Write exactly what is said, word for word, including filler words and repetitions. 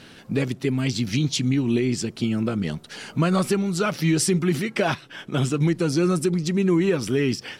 deve ter mais de vinte mil leis aqui em andamento. Mas nós temos um desafio, é simplificar. Nós, muitas vezes nós temos que diminuir as leis,